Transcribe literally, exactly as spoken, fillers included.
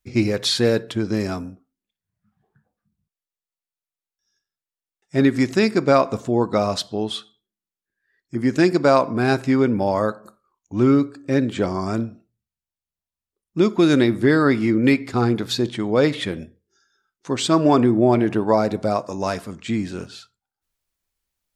he had said to them. And if you think about the four Gospels, if you think about Matthew and Mark, Luke and John, Luke was in a very unique kind of situation for someone who wanted to write about the life of Jesus.